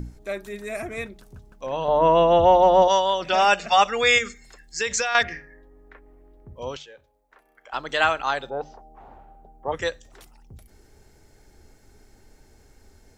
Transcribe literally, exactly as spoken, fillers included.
I'm in. Oh, dodge, bob and weave, zigzag. Oh shit. I'm gonna get out and eye to this. Broke it.